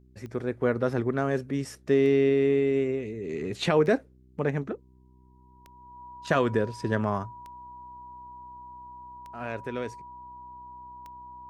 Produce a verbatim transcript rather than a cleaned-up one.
Si tú recuerdas, ¿alguna vez viste Chowder, por ejemplo? Chowder se llamaba. A ver, te lo ves.